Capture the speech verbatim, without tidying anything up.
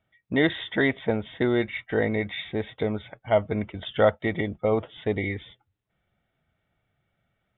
New streets and sewage drainage systems have been constructed in both cities.